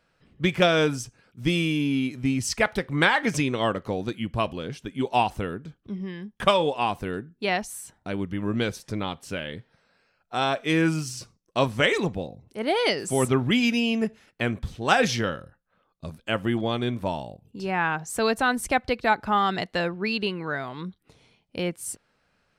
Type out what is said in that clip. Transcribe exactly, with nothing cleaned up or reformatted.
because the the Skeptic Magazine article that you published, that you authored, mm-hmm. co-authored, yes, I would be remiss to not say, uh, is available. It is. For the reading and pleasure of everyone involved. Yeah, so it's on skeptic dot com at the reading room. It's